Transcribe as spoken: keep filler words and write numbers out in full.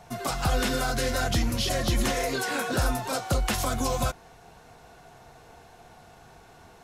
Palladyna, dżin siedzi w niej, lampa to twa głowa.